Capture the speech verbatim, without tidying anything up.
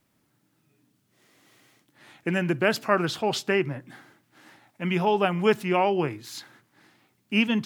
And then the best part of this whole statement, and behold, I'm with you always, even